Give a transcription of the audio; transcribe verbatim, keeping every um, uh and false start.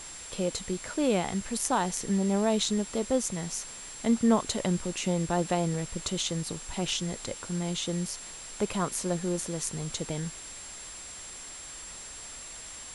care to be clear and precise in the narration of their business, and not to importune by vain repetitions or passionate declamations the counsellor who is listening to them.